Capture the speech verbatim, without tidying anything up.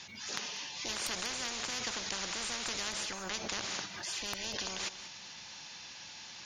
Il se désintègre par désintégration β suivie d'une